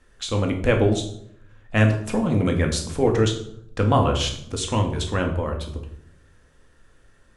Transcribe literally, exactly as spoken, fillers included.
So many pebbles, and throwing them against the fortress, demolished the strongest ramparts of the